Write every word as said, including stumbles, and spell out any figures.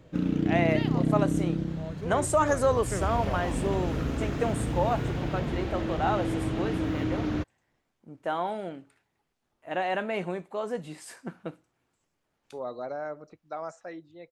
É, eu falo assim, não só a resolução, mas o tem que ter uns cortes por causa de direito autoral, essas coisas, entendeu? Então, era, era meio ruim por causa disso. Pô, agora eu vou ter que dar uma saidinha aqui.